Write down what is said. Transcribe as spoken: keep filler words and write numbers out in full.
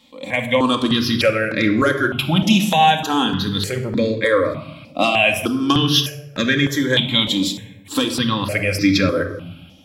have gone up against each other a record twenty-five times in the Super Bowl era. Uh, it's the most of any two head coaches facing off against each other.